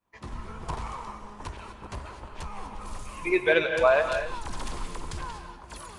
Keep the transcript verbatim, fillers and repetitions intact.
You get better than Flash.